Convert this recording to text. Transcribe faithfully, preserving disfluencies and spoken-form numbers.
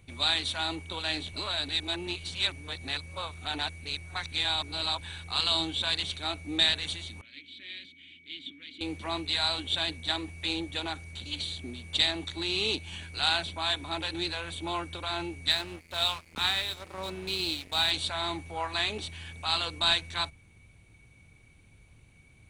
Vai sam tulay score, they money here, but Nelpo, and at the Pacquiao of the law, alongside his count Medicine. Is racing from the outside, jumping, Jonah, kiss me gently. Last five hundred meters more to run, Gentle Irony by some four lengths, followed by Cap.